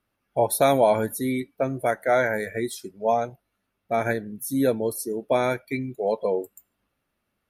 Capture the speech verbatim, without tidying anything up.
學生話佢知登發街係喺荃灣，但係唔知有冇小巴經嗰度